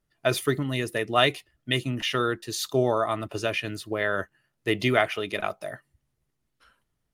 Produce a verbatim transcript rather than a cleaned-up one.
as frequently as they'd like, making sure to score on the possessions where they do actually get out there.